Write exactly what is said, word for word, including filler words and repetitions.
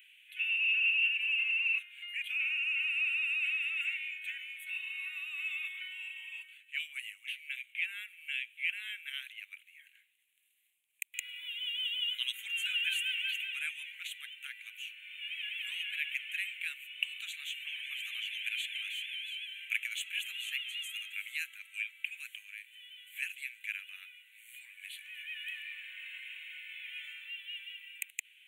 Yo veieu, és una gran, una gran àrea verdiana. A la Forza del Destino us trobareu amb un espectacle absurd. Una òpera que trenca amb totes les normes de les òperes clàssiques, perquè després dels èxits de la Traviata o el Trovatore, Verdi encara va molt més enllà.